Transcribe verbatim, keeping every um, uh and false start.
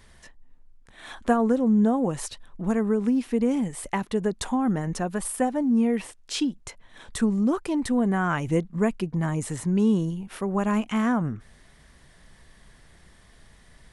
Thou little knowest what a relief it is, after the torment of a seven-years cheat, to look into an eye that recognizes me for what I am.